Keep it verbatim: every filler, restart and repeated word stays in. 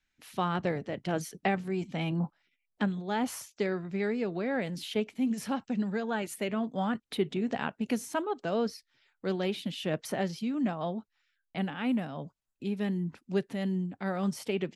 father that does everything, unless they're very aware and shake things up and realize they don't want to do that. Because some of those relationships, as you know, and I know, even within our own state of